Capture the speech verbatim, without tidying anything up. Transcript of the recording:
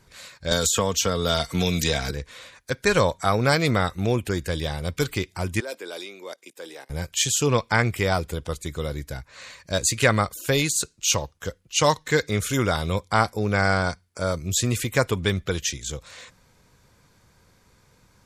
eh, social mondiale. Però ha un'anima molto italiana, perché al di là della lingua italiana ci sono anche altre particolarità. Eh, si chiama Face Choc. Choc in friulano ha una, uh, un significato ben preciso.